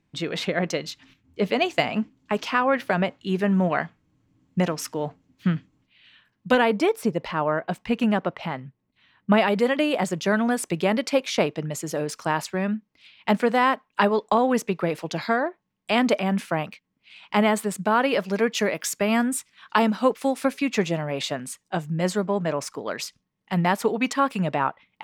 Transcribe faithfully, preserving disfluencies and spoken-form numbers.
Jewish heritage. If anything, I cowered from it even more. Middle school. Hmm. But I did see the power of picking up a pen. My identity as a journalist began to take shape in Missus O's classroom, and for that, I will always be grateful to her and to Anne Frank. And as this body of literature expands, I am hopeful for future generations of miserable middle schoolers. And that's what we'll be talking about